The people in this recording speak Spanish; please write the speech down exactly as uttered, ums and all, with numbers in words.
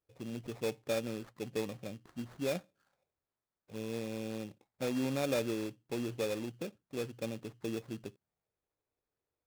que muchos optan es comprar una franquicia. Eh, hay una, la de Pollos Guadalupe, que básicamente es pollo frito